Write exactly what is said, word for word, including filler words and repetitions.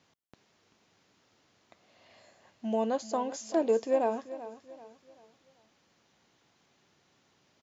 mona songz салют вера